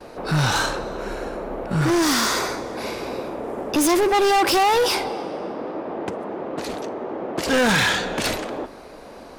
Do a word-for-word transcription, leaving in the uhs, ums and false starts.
Is everybody okay?